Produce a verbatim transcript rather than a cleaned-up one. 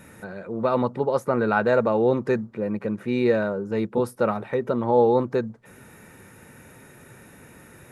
آه، وبقى مطلوب اصلا للعداله، بقى وونتد، لان كان في آه، زي بوستر على الحيطه ان هو وونتد.